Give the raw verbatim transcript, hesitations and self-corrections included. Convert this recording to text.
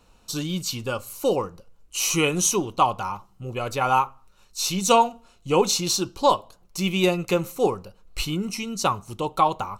之一级的 Ford 全数到达目标价啦，其中尤其是 Plug、D V N 跟 Ford 平均涨幅都高达